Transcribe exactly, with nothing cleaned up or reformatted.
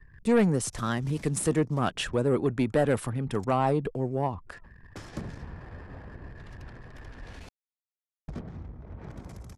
During this time, he considered much whether it would be better for him to ride or walk.